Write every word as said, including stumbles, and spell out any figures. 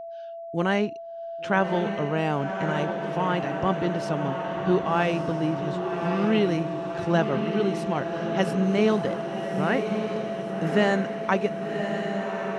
When I travel around and I find I bump into someone who I believe is really clever, really smart, has nailed it, right? Then I get